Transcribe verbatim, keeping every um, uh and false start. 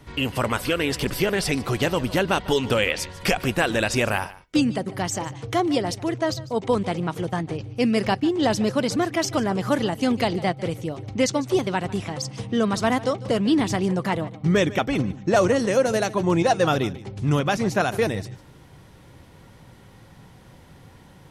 Información e inscripciones en collado villalba punto es, capital de la Sierra. Pinta tu casa, cambia las puertas o pon tarima flotante. En Mercapin, las mejores marcas con la mejor relación calidad-precio. Desconfía de baratijas. Lo más barato termina saliendo caro. Mercapin, laurel de oro de la Comunidad de Madrid. Nuevas instalaciones.